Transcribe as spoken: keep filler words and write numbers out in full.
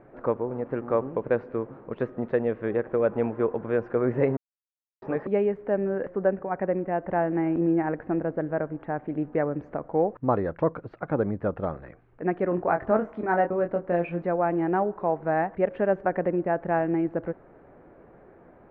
nie tylko mhm. po prostu uczestniczenie w, jak to ładnie mówią, obowiązkowych zajęciach. Ja jestem studentką Akademii Teatralnej imienia Aleksandra Zelwerowicza Filii w Białymstoku. Maria Czok z Akademii Teatralnej. Na kierunku aktorskim, ale były to też działania naukowe. Pierwszy raz w Akademii Teatralnej zaprosiłam